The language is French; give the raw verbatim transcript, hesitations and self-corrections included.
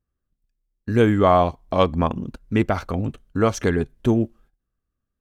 le U R augmente. Mais par contre, lorsque le taux